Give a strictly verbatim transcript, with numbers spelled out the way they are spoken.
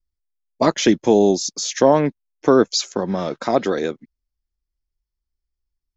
Bakshi pulls strong perfs from a cadre of